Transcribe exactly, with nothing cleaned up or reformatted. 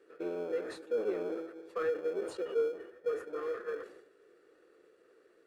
Next to him, five minutes ago, was now at